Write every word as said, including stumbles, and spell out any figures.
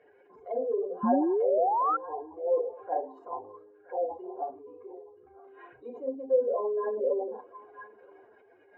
Elle a un more French song, all these are really good. Listen to those online